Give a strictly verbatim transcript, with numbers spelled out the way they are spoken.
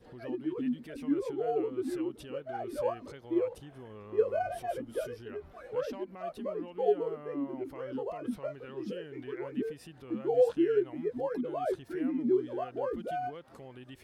Aujourd'hui, l'éducation nationale euh, s'est retirée de ses prérogatives euh, sur ce sujet-là. La Charente-Maritime aujourd'hui, euh, enfin je parle sur la métallurgie, a un déficit industriel énorme. Beaucoup d'industries ferment où il y a de petites boîtes qui ont des difficultés.